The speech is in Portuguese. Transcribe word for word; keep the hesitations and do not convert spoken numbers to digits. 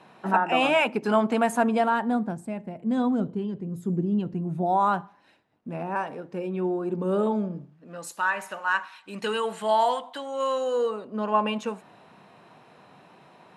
Nada lá. É, que tu não tem mais família lá. Não, tá certo, é. Não, eu tenho, eu tenho sobrinha, eu tenho vó, né? Eu tenho irmão, meus pais estão lá. Então eu volto, normalmente eu